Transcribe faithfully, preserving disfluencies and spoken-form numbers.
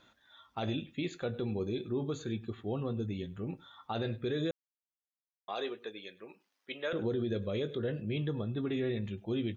அதில் ஃபீஸ் கட்டும்போது ரூபஸ்ரீக்கு போன் வந்தது என்றும் அதன் பிறகு மாறிவிட்டது என்றும் பின்னர் ஒருவித பயத்துடன் மீண்டும் வந்துவிடுகிறேன் என்று கூறிவிட்டு